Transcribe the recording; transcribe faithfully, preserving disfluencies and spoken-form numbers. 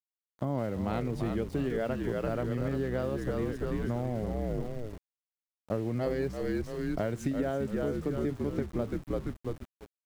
No, hermano, no, si yo te llegara a contar, a mí me he llegado a salir, salir no, no, alguna vez, a ver si ya después con tiempo te platico.